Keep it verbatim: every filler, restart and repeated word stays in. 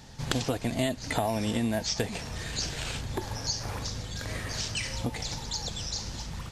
There's like an ant colony in that stick. Okay.